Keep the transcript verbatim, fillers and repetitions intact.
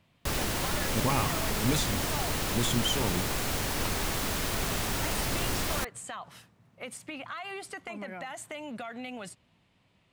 Wow, miss him. Miss him sorely. It speaks for itself. It speak. I used to think oh the God. best thing gardening was